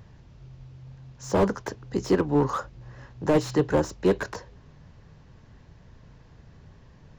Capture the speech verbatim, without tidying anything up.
санкт-петербург дачный проспект